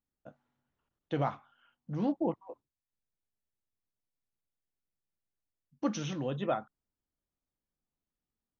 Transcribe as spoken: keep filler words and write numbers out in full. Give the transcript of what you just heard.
对吧？如果说不只是逻辑吧，